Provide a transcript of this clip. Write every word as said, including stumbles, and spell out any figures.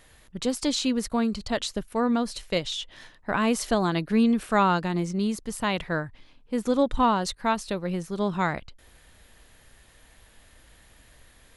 But just as she was going to touch the foremost fish, her eyes fell on a green frog on his knees beside her. His little paws crossed over his little heart.